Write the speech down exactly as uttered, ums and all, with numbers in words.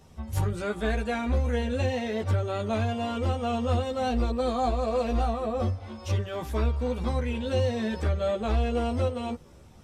Frunză verde amurele, tra-la-la-la-la-la-la-la-la-la. Cine-o făcut horile, tra-la-la-la-la-la.